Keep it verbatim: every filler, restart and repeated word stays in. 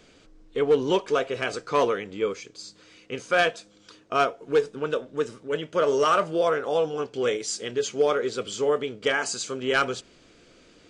it will look like it has a color in the oceans. In fact, uh, with when the, with when you put a lot of water in all in one place, and this water is absorbing gases from the atmosphere,